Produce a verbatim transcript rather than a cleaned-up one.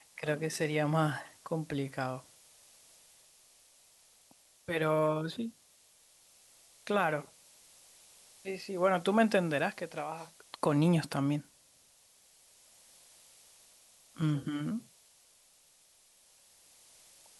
Creo que sería más complicado. Pero sí, claro. Sí, sí, bueno, tú me entenderás que trabajas con niños también. Ujú.